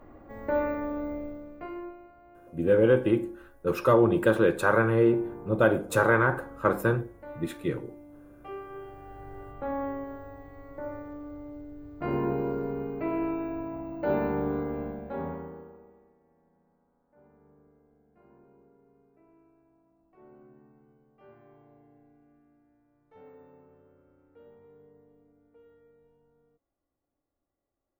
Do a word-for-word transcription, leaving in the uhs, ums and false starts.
Bide beretik, dauzkagun ikasle txarrenei notarik txarrenak jartzen dizkiegu.